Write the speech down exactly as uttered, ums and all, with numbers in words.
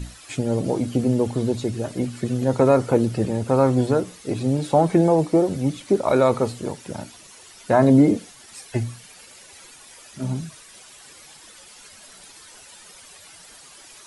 düşünüyorum. O iki bin dokuzda çekilen ilk film ne kadar kaliteli, ne kadar güzel. E şimdi son filme bakıyorum, hiçbir alakası yok yani. Yani bir Hı hı.